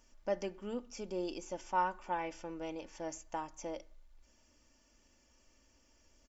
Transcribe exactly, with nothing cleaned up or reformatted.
but the group today is a far cry from when it first started.